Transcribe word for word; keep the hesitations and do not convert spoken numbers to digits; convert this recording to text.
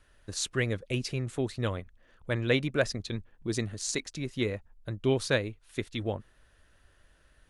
the spring of eighteen forty-nine, when Lady Blessington was in her sixtieth year and D'Orsay fifty-one.